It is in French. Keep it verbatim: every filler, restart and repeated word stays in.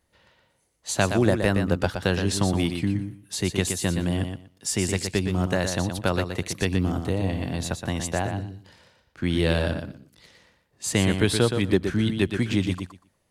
Ça vaut la peine de partager son vécu, ses questionnements, ses expérimentations. Tu parlais que tu expérimentais à un certain stade. Puis, euh, c'est un peu ça. Puis depuis, depuis que j'ai découvert